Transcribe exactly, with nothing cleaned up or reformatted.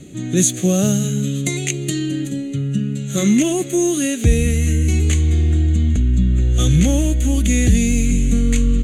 L'espoir, un mot pour rêver, un mot pour guérir.